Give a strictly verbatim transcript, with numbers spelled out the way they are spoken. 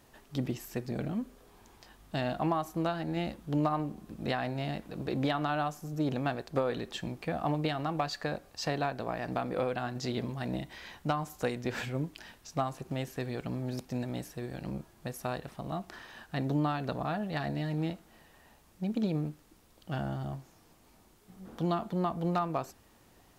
gibi hissediyorum. Ee, ama aslında hani bundan yani bir yandan rahatsız değilim. Evet böyle çünkü. Ama bir yandan başka şeyler de var. Yani ben bir öğrenciyim. Hani dans da ediyorum. İşte dans etmeyi seviyorum. Müzik dinlemeyi seviyorum vesaire falan. Hani bunlar da var. Yani hani ne bileyim e, bunlar, bunlar, bundan bahsediyorum.